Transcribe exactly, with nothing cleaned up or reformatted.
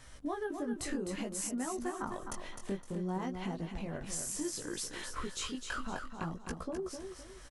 One of them, too, had smelled out that the lad had a pair of scissors which he cut out the clothes.